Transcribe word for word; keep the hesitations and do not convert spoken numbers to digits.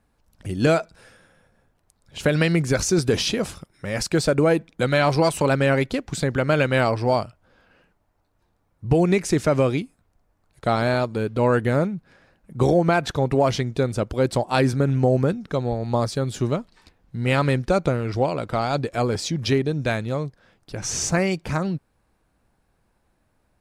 Et là, je fais le même exercice de chiffres, mais est-ce que ça doit être le meilleur joueur sur la meilleure équipe ou simplement le meilleur joueur? Bo Nix est favori, carrière d'Oregon. Gros match contre Washington, ça pourrait être son Heisman moment, comme on mentionne souvent. Mais en même temps, tu as un joueur, le carrière de L S U, Jaden Daniels, qui a cinquante